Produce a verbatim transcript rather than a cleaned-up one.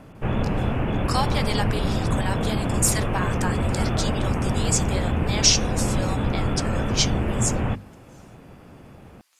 Copia della pellicola viene conservata negli archivi londinesi del National Film and Television Museum.